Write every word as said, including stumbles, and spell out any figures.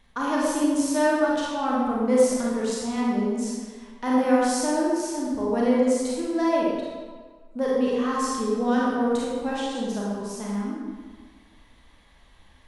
I have seen so much harm from misunderstandings, and they are so simple when it is too late. Let me ask you one or two questions, Uncle Sam.